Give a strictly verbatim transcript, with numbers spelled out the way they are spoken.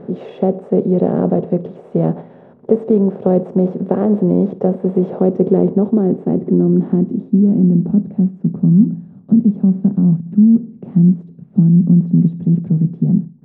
Ich schätze Ihre Arbeit wirklich sehr. Deswegen freut es mich wahnsinnig, dass sie sich heute gleich nochmal Zeit genommen hat, hier in den Podcast zu kommen. Und ich hoffe auch, du kannst von unserem Gespräch profitieren.